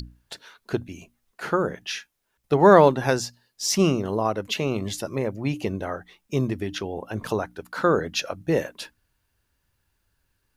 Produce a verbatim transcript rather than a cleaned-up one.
could be courage. The world has seen a lot of change that may have weakened our individual and collective courage a bit.